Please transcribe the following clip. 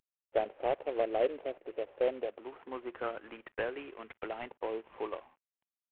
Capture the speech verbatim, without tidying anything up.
Sein Vater war leidenschaftlicher Fan der Bluesmusiker Lead Belly und Blind Boy Fuller.